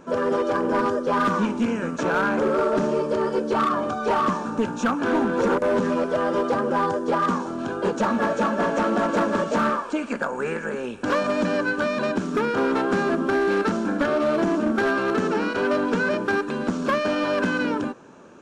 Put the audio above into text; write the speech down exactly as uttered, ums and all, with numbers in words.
Do the jungle jive. You do the jive. Ooh, you do the jive, jive. The jungle jive. Ooh, you do the jungle jive. The jungle, jungle, jungle, jungle jive. Take it away, Ray.